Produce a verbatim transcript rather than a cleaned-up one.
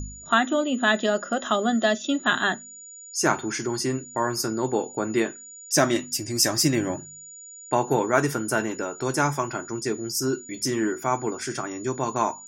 华州立法者可讨论的新法案。西雅图市中心 Barnes and Noble 关店。下面请听详细内容。包括 Redfin 在内的多家房产中介公司于近日发布了市场研究报告，